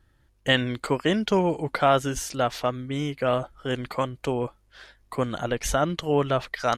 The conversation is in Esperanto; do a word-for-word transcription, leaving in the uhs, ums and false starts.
En Korinto okazis la famega renkonto kun Aleksandro la Granda.